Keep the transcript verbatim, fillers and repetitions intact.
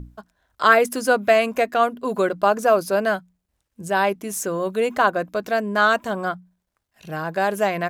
आयज तुजो bank account उगडपाक जावचो ना. जाय तीं सगळीं कागदपत्रां नात हांगां. रागार जायनाका.